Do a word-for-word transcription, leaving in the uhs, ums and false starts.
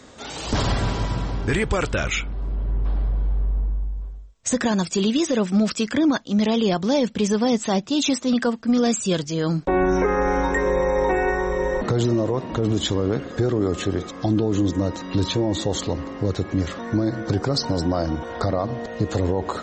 Репортаж. С экранов телевизоров муфтий Крыма Эмирали Аблаев призывает соотечественников к милосердию. Каждый народ, каждый человек, в первую очередь, он должен знать, для чего он сослан в этот мир. Мы прекрасно знаем Коран и пророк